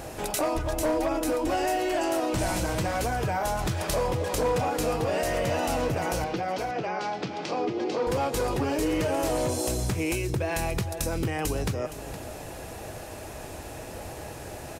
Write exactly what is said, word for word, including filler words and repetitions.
Oh, oh, walk away, oh, la la la la la. Oh, oh, walk away, oh, la la la la la. Oh, oh, walk away, oh. He's back, the man with the